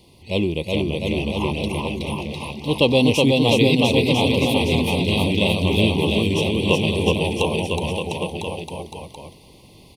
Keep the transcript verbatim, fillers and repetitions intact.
Előre kell meg, előre kell meg. Nota benne, hogy már én már egy már egy már egy